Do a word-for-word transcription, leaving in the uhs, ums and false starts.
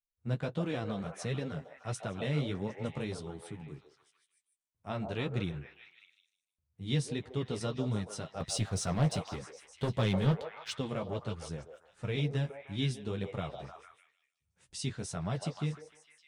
на который оно нацелено, оставляя его на произвол судьбы. Андре Грин. Если кто-то задумается о психосоматике, то поймет, что в работах З. Фрейда есть доля правды. В психосоматике